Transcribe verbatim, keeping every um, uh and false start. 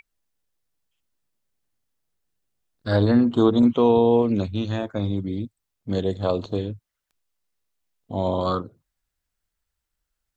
Alan Turing तो नहीं है कहीं भी मेरे ख्याल से। और